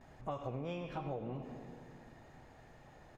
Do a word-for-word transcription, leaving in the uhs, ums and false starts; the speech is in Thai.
เออผมยิ่งครับผม